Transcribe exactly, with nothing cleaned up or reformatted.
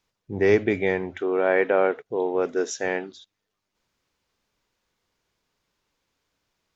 They began to ride out over the sands.